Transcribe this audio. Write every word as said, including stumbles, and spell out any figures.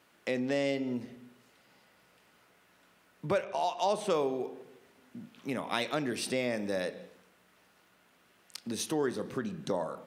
And then, but also, you know, I understand that the stories are pretty dark.